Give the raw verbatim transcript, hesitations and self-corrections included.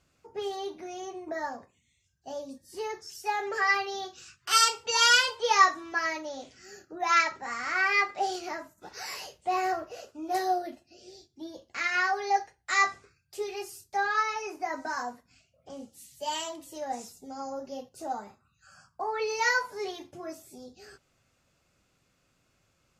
Big green bowl. They took some honey and plenty of money. Wrap up in a five-pound note. The owl looked up to the stars above and sang to a small guitar. Oh, lovely pussy,